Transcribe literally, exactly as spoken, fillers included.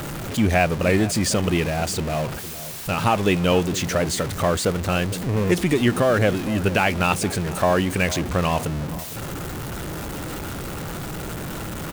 think you have it, but I did see somebody had asked about uh, how do they know that she tried to start the car seven times. Mm-hmm. It's because your car has the diagnostics in your car. You can actually print off and